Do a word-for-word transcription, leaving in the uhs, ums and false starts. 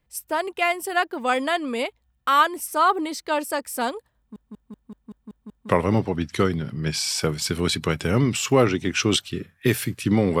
स्तन कैंसरक वर्णनमे आन सभ निष्कर्षक संग Je parle vraiment pour Bitcoin, mais c'est vrai aussi pour Ethereum. Soit j'ai quelque chose qui est effectivement, on va